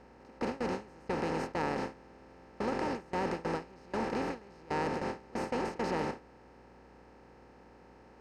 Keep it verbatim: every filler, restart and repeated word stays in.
que priorize seu bem-estar. Localizada em uma região privilegiada e sem se